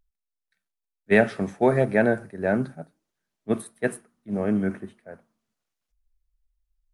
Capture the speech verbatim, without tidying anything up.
Wer schon vorher gerne gelernt hat, nutzt jetzt die neuen Möglichkeiten.